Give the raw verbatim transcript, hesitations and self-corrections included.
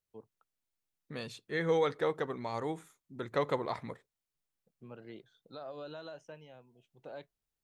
برج. ماشي، ايه هو الكوكب المعروف بالكوكب الأحمر؟ المريخ. لا لا لا، ثانية مش متأكد.